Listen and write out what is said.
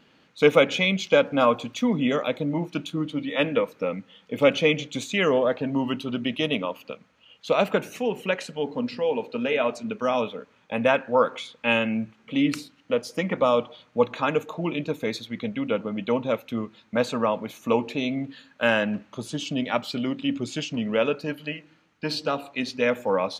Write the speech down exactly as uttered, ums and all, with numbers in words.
So if I change that now to two here, I can move the two to the end of them. If I change it to zero, I can move it to the beginning of them. So I've got full flexible control of the layouts in the browser, and that works. And please, let's think about what kind of cool interfaces we can do that when we don't have to mess around with floating and positioning absolutely, positioning relatively. This stuff is there for us.